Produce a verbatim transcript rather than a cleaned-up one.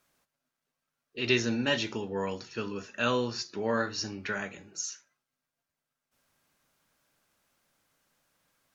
It is a magical world filled with elves, dwarves and dragons.